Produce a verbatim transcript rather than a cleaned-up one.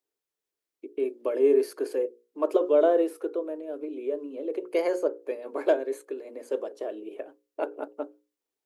एक बड़े रिस्क से, मतलब बड़ा रिस्क तो मैंने अभी लिया नहीं है, लेकिन कह सकते हैं बड़ा रिस्क लेने से बचा लिया।